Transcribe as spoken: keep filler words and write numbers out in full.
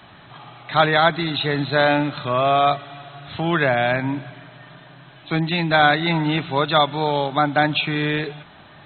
卡里阿蒂先生和夫人，尊敬的印尼佛教部万丹区